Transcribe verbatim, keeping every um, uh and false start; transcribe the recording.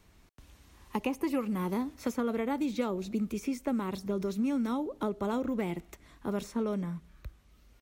Aquesta jornada se celebrarà dijous vint-i-sis de març del dos mil nou al Palau Robert, a Barcelona.